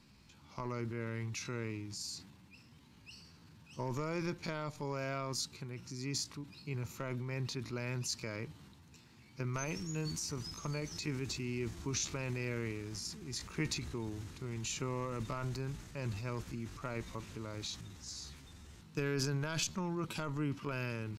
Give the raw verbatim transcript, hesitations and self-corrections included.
hollow-bearing trees. Although the powerful owls can exist in a fragmented landscape, the maintenance of connectivity of bushland areas is critical to ensure abundant and healthy prey populations. There is a national recovery plan